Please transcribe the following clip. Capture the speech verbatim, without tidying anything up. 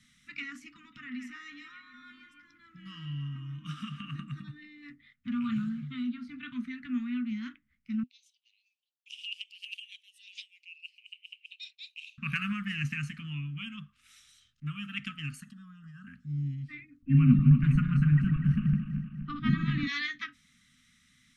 Me quedé así como paralizada y yo, ay, esta no. Pero bueno, dije, yo siempre confío en que me voy a olvidar, que no pasa. Ojalá me olvide, sea así como, bueno, no voy a tener que olvidar, sé que me voy a olvidar y, y bueno, no pensar más en el tema. Ojalá me olvidara esta